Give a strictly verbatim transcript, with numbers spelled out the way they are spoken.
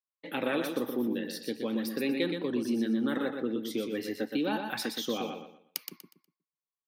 arrels profundes que quan es trenquen originen una reproducció vegetativa asexual.